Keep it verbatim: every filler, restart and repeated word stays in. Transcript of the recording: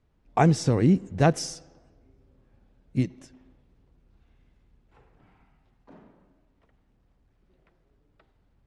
I'm sorry, that's it.